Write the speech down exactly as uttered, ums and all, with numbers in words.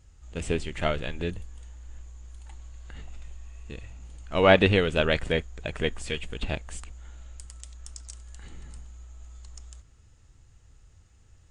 that says your trial is ended. Yeah. Oh, what I did here was I right clicked, I clicked search for text.